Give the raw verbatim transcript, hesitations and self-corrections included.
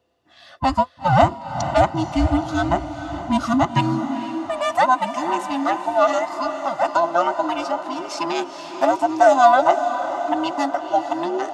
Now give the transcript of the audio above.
แล้วก็บอกว่าเอ๊ะมีผิวมันครับมีคำว่าเป็นไม่แน่ใจว่าเป็นการเล่นเสียงมากกว่าคือแต่ตอนนั้นเราก็ไม่ได้ชอบพี่ใช่ไหมแต่เราจำได้ว่ามันมีเพื่อนตะโกนคนนึง